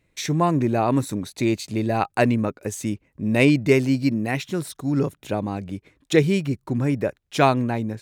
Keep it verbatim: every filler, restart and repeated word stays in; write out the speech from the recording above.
ꯁꯨꯃꯥꯡ ꯂꯤꯂꯥ ꯑꯃꯁꯨꯡ ꯁ꯭ꯇꯦꯖ ꯂꯤꯂꯥ ꯑꯅꯤꯃꯛ ꯑꯁꯤ ꯅꯩ ꯗꯦꯜꯂꯤꯒꯤ ꯅꯦꯁꯅꯦꯜ ꯁ꯭ꯀꯨꯜ ꯑꯣꯐ ꯗ꯭ꯔꯥꯃꯥꯒꯤ ꯆꯍꯤꯒꯤ ꯀꯨꯝꯍꯩꯗ ꯆꯥꯡ ꯅꯥꯏꯅ